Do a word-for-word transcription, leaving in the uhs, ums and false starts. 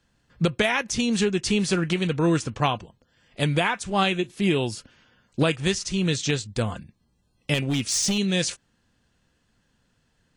The bad teams are the teams that are giving the Brewers the problem. And that's why it feels like this team is just done. And we've seen this.